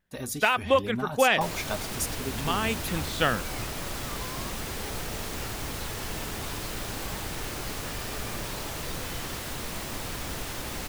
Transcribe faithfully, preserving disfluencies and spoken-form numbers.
Er sich Stop für looking Helena for als Hauptstadt des Territoriums. My concern.